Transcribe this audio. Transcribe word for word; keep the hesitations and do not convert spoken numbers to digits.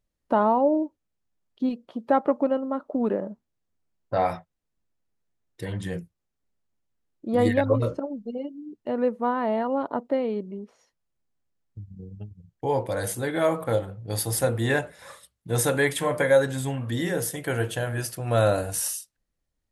tal que que está procurando uma cura. Tá, entendi. E E aí a ela. missão dele é levar ela até eles. Pô, parece legal, cara. Eu só sabia. Eu sabia que tinha uma pegada de zumbi, assim, que eu já tinha visto umas.